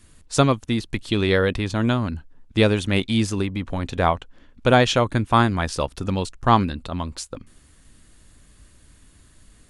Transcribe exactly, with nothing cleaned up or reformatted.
Some of these peculiarities are known, the others may easily be pointed out, but I shall confine myself to the most prominent amongst them.